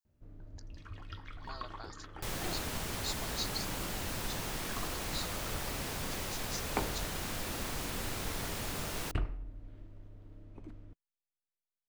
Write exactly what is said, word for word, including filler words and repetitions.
Malabath berries, spices,